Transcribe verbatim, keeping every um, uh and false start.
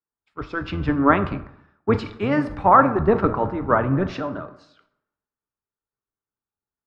for search engine ranking, which is part of the difficulty of writing good show notes.